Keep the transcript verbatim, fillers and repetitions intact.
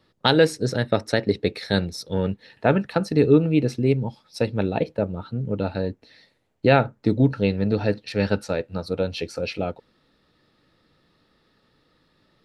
Alles ist einfach zeitlich begrenzt und damit kannst du dir irgendwie das Leben auch, sag ich mal, leichter machen oder halt, ja, dir gut reden, wenn du halt schwere Zeiten hast oder einen Schicksalsschlag.